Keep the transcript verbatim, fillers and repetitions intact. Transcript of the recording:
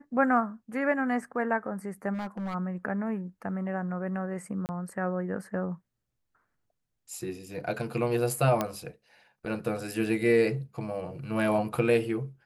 Bueno, yo iba en una escuela con sistema como americano y también era noveno, décimo, onceavo y doceavo. Sí, sí, sí. Acá en Colombia es hasta once. Pero entonces yo llegué como nuevo a un colegio